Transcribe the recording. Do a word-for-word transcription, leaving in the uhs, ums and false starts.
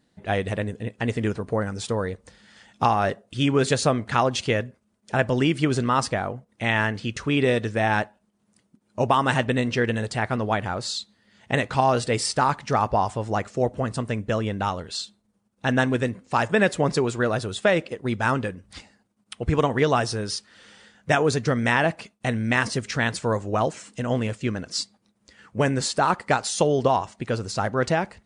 I had had any, anything to do with reporting on the story. Uh, he was just some college kid. I believe he was in Moscow, and he tweeted that Obama had been injured in an attack on the White House, and it caused a stock drop off of like four point something billion dollars. And then within five minutes, once it was realized it was fake, it rebounded. What people don't realize is that was a dramatic and massive transfer of wealth in only a few minutes. When the stock got sold off because of the cyber attack,